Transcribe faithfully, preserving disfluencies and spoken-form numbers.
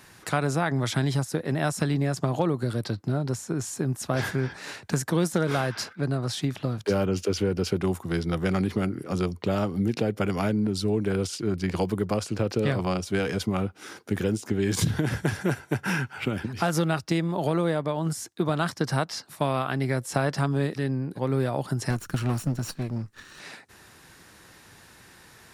gerade sagen, wahrscheinlich hast du in erster Linie erstmal Rollo gerettet, ne? Das ist im Zweifel das größere Leid, wenn da was schief läuft. Ja, das, das wäre das wär doof gewesen. Da wäre noch nicht mal, also klar, Mitleid bei dem einen Sohn, der das, die Raupe gebastelt hatte, ja. aber es wäre erstmal begrenzt gewesen. Wahrscheinlich. Also nachdem Rollo ja bei uns übernachtet hat, vor einiger Zeit, haben wir den Rollo ja auch ins Herz geschlossen, deswegen